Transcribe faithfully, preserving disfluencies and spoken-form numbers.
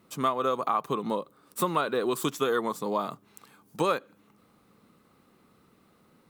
them out, whatever, I'll put them up. Something like that. We'll switch it up every once in a while. But